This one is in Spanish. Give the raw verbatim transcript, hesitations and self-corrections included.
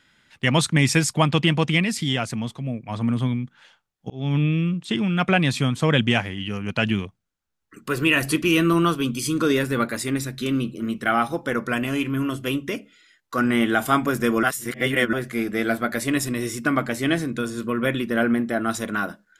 Digamos, me dices cuánto tiempo tienes y hacemos como más o menos un, un, sí, una planeación sobre el viaje y yo, yo te ayudo. Pues mira, estoy pidiendo unos veinticinco días de vacaciones aquí en mi, en mi trabajo, pero planeo irme unos veinte con el afán pues de volar. Sé que hay- es que de las vacaciones se necesitan vacaciones, entonces volver literalmente a no hacer nada.